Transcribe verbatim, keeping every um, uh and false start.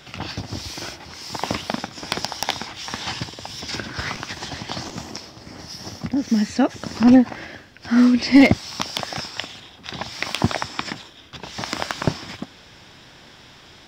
That's my sock. I'm gonna hold it.